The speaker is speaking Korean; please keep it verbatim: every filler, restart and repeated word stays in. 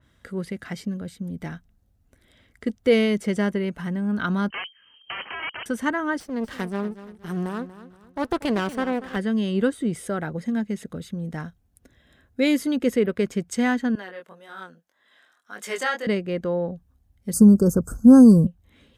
그곳에 가시는 것입니다. 그때 제자들의 반응은 아마 사랑하시는 가정 맞나? 어떻게 나사로의 가정에 이럴 수 있어? 라고 생각했을 것입니다. 왜 예수님께서 이렇게 제체하셨나를 보면 제자들에게도 예수님께서 분명히